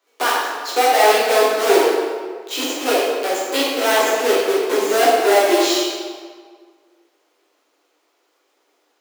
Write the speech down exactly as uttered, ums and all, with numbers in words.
but strawberry don't grow. Cheesecake and steamed rice cake with preserved radish.